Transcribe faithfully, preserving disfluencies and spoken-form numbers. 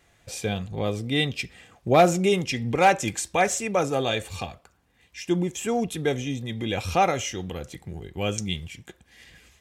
Вазгенчик. Вазгенчик, братик, спасибо за лайфхак. Чтобы все у тебя в жизни было хорошо, братик мой, Вазгенчик.